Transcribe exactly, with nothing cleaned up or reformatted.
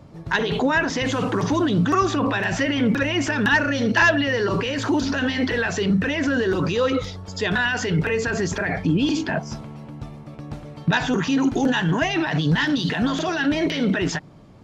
adecuarse a esos profundos, incluso para hacer empresa más rentable de lo que es justamente las empresas, de lo que hoy llamadas empresas extractivistas. Va a surgir una nueva dinámica, no solamente empresarial,